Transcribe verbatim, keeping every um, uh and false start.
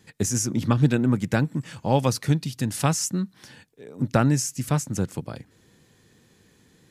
Es ist, ich mache mir dann immer Gedanken, oh, was könnte ich denn fasten? Und dann ist die Fastenzeit vorbei.